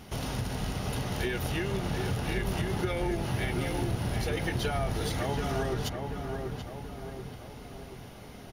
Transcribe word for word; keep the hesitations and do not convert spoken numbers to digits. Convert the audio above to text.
If you if, if you go and you take a job that's over the road, over the road, over the road.